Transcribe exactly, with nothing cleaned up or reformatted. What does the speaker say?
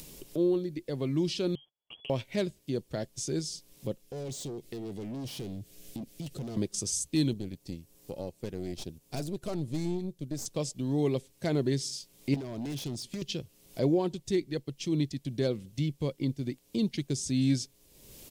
only the evolution of healthcare practices, but also a revolution in economic sustainability for our federation. As we convene to discuss the role of cannabis in our nation's future, I want to take the opportunity to delve deeper into the intricacies